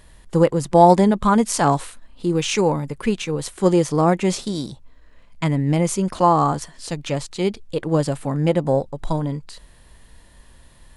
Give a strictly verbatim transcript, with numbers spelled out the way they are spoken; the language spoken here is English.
Though it was balding upon itself, he was sure the creature was fully as large as he, and the menacing claws suggested it was a formidable opponent.